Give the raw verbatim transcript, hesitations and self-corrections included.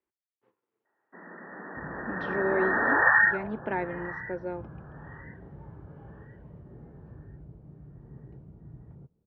Джой, я неправильно сказал.